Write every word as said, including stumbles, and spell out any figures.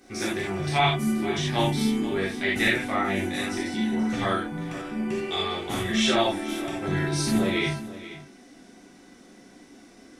something on the top, which helps with identifying the N sixty-four cart um, on your shelf when you're displayed.